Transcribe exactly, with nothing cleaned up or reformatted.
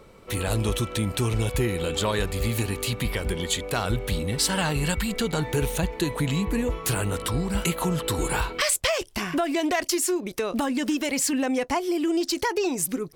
Tirando tutto intorno a te la gioia di vivere tipica delle città alpine, sarai rapito dal perfetto equilibrio tra natura e cultura. Aspetta! Voglio andarci subito! Voglio vivere sulla mia pelle l'unicità di Innsbruck!